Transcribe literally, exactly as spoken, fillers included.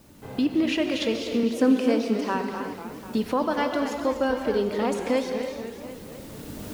Biblische Geschichten zum Kirchentag. Die Vorbereitungsgruppe für den Kreiskirchen